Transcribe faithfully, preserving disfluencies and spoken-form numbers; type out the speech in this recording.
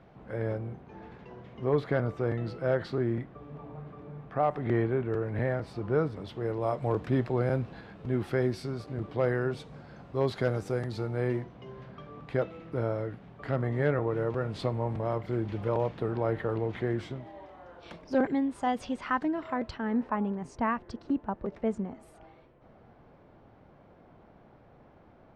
and those kind of things actually propagated or enhanced the business. We had a lot more people in, new faces, new players, those kind of things, and they kept uh, coming in or whatever, and some of them obviously developed or like our location. Zortman says he's having a hard time finding the staff to keep up with business.